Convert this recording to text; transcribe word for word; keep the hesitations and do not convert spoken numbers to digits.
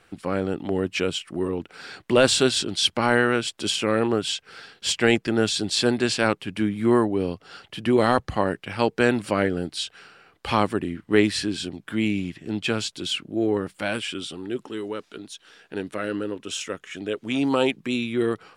violent, more just world. Bless us, inspire us, disarm us, strengthen us, and send us out to do your will, to do our part, to help end violence, poverty, racism, greed, injustice, war, fascism, nuclear weapons, and environmental destruction, that we might be your